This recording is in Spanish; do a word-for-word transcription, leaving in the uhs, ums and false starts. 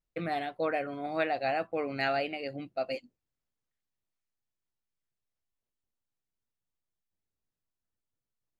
que me van a cobrar un ojo de la cara por una vaina que es un papel.